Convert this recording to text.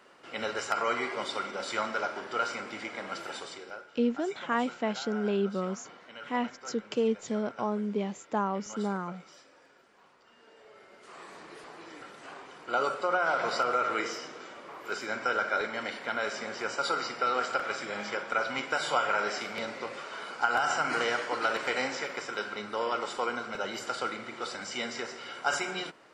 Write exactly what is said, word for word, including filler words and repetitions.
en el desarrollo y consolidación de la cultura científica en nuestra sociedad. Even high fashion labels have to cater on their styles now. La doctora Rosaura Ruiz, presidenta de la Academia Mexicana de Ciencias, ha solicitado a esta presidencia transmita su agradecimiento a la Asamblea por la deferencia que se les brindó a los jóvenes medallistas olímpicos en ciencias, asimismo